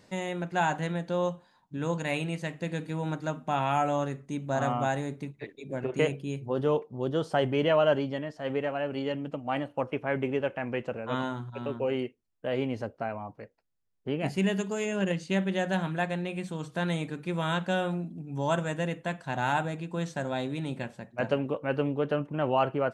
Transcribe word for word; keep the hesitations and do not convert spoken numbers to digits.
में मतलब आधे में तो लोग रह ही नहीं सकते, क्योंकि वो मतलब पहाड़ और इतनी हाँ, बर्फबारी और इतनी ठंडी क्योंकि पड़ती है कि। वो जो वो जो साइबेरिया वाला रीजन है, साइबेरिया वाले रीजन में तो माइनस फोर्टी फाइव डिग्री तक टेम्परेचर रहता है, तो हाँ वहाँ पे तो हाँ। कोई रह ही नहीं सकता है वहाँ पे। ठीक है। इसीलिए तो कोई रशिया पे ज्यादा हमला करने की सोचता नहीं है, क्योंकि वहां का वॉर वेदर इतना खराब है कि कोई सरवाइव ही नहीं कर मैं सकता। तुमको मैं तुमको चल तुमने वॉर की बात